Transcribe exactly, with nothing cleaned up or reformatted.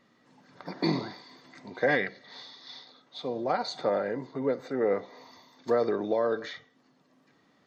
Okay, so last time we went through a rather large